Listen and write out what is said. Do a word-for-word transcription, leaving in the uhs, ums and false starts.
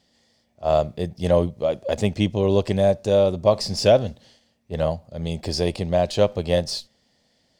Um, it, you know, I, I think people are looking at uh, the Bucks in seven. You know, I mean, because they can match up against